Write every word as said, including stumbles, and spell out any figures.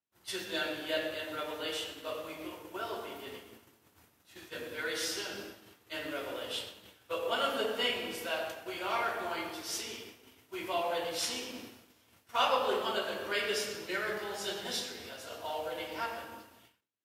to them yet in Revelation, but we will be getting to them very soon in Revelation. But one of the things that we are going to see, we've already seen, probably one of the greatest miracles in history has already happened.